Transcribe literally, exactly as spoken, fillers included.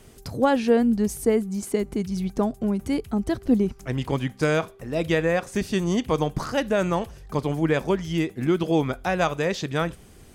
Trois jeunes de seize, dix-sept et dix-huit ans ont été interpellés. Amis conducteurs, la galère, c'est fini. Pendant près d'un an, quand on voulait relier le Drôme à l'Ardèche, eh bien,